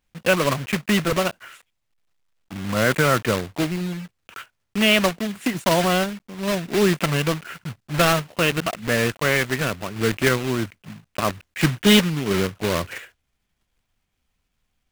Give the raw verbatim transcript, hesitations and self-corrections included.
em là còn học chuyên tin rồi bác ạ. Đấy, thế là kiểu cũng nghe nó cũng xịn xó mà, đúng không? Ui, thằng ấy nó ra khoe với bạn bè, khoe với cả mọi người kia, ui, làm chuyên tin của, của